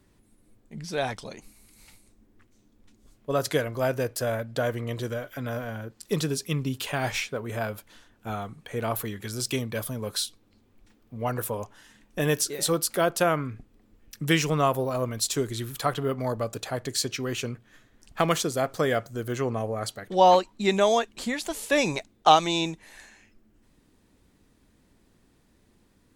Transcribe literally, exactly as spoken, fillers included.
Exactly. Well, that's good. I'm glad that uh, diving into the uh, into this indie cache that we have um, paid off for you, because this game definitely looks wonderful, and it's yeah. so it's got um, visual novel elements to it, because you've talked a bit more about the tactics situation. How much does that play up the visual novel aspect? Well, you know what? Here's the thing. I mean,